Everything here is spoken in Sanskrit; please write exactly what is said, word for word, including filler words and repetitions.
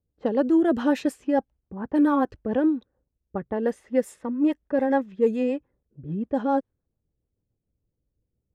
चलदूरभाषस्य पातनात् परं पटलस्य सम्यक्करणव्यये भीतः।